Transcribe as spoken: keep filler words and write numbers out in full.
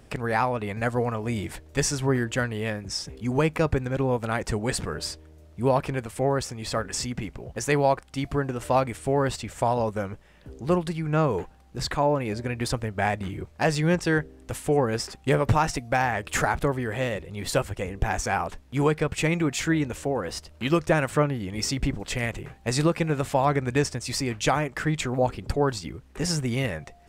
in reality and never want to leave. This is where your journey ends. You wake up in the middle of the night to whispers. You walk into the forest and you start to see people. As they walk deeper into the foggy forest, you follow them. Little do you know, this colony is going to do something bad to you. As you enter the forest, you have a plastic bag trapped over your head and you suffocate and pass out. You wake up chained to a tree in the forest. You look down in front of you and you see people chanting. As you look into the fog in the distance, you see a giant creature walking towards you. This is the end.